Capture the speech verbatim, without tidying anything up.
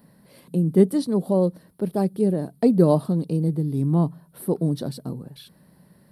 En dit is nogal partykeer 'n uitdaging en 'n dilemma vir ons as ouers.